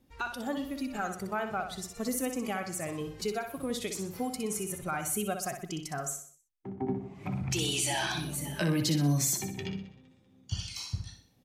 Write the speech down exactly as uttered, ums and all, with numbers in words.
Up to one hundred fifty pounds combined vouchers, participating garages only. Geographical restrictions and full T and C's apply. See website for details. Deezer. Deezer. Originals.